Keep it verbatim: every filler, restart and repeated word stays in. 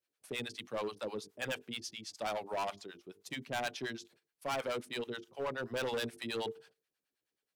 Fantasy Pros that was N F B C-style rosters with two catchers, five outfielders, corner, middle infield,